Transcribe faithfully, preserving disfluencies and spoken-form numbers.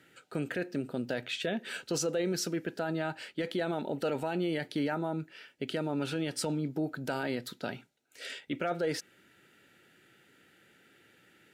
konkretnym kontekście, to zadajemy sobie pytania, jakie ja mam obdarowanie, jakie ja mam, jakie ja mam marzenie, co mi Bóg daje tutaj. I prawda jest